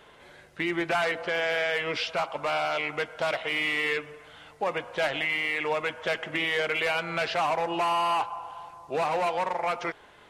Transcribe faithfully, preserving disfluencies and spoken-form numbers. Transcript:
في بدايته يستقبل بالترحيب وبالتهليل وبالتكبير، لأن شهر الله وهو غرة